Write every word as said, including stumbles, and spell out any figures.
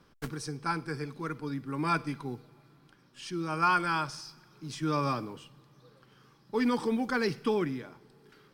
representantes del cuerpo diplomático, ciudadanas y ciudadanos. Hoy nos convoca la historia,